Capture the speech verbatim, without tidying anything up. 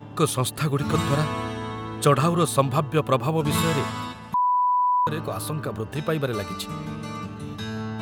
ସଂସ୍ଥାଗୁଡ଼ିକ ଦ୍ୱାରା ଚଢ଼ାଉର ସମ୍ଭାବ୍ୟ ପ୍ରଭାବ ବିଷୟରେ ଏକ ଆଶଙ୍କା ବୃଦ୍ଧି ପାଇବାରେ ଲାଗିଛି।